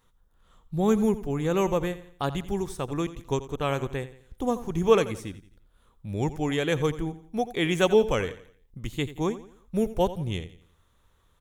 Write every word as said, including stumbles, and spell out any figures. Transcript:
মই মোৰ পৰিয়ালৰ বাবে "আদিপুৰুষ" চাবলৈ টিকট কটাৰ আগতে তোমাক সুধিব লাগিছিল। মোৰ পৰিয়ালে হয়তো মোক এৰি যাবও পাৰে, বিশেষকৈ মোৰ পত্নীয়ে।